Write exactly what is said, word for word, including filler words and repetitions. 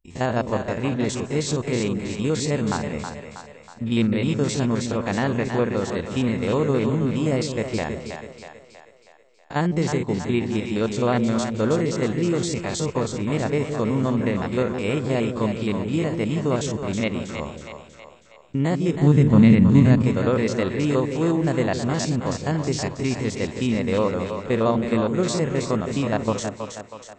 Izada por terrible suceso que le impidió ser madre. Bienvenidos a nuestro canal Recuerdos del Cine de Oro en un día especial. Antes de cumplir dieciocho años, Dolores del Río se casó por primera vez con un hombre mayor que ella y con quien hubiera tenido a su primer hijo. Nadie puede poner en duda que Dolores del Río fue una de las más importantes actrices del cine de oro, pero aunque logró ser reconocida por